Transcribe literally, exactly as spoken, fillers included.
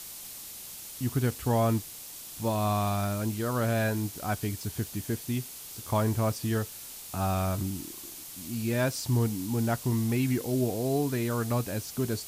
you could have drawn, but on the other hand, I think it's a fifty fifty. It's a coin toss here. Um, yes, Mon Monaco maybe overall they are not as good as